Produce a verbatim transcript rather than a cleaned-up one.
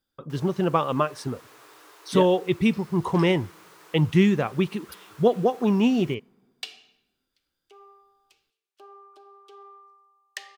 There's nothing about a maximum. So yeah. if people can come in and do that, we can, what, what we need is